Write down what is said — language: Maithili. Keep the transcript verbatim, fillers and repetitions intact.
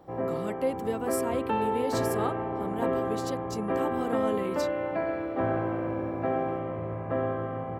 घटैत व्यावसायिक निवेशसँ हमरा भविष्यक चिन्ता भऽ रहल अछि।